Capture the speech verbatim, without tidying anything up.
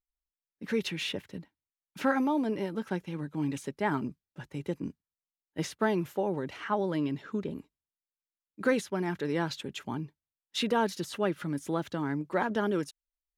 The creatures shifted. For a moment, it looked like they were going to sit down, but they didn't. They sprang forward, howling and hooting. Grace went after the ostrich one. She dodged a swipe from its left arm, grabbed onto its